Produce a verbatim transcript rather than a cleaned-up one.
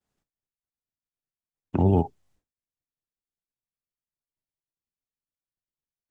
Ô, louco.